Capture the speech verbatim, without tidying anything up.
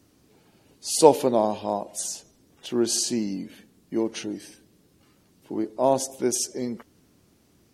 Soften our hearts to receive your truth. For we ask this in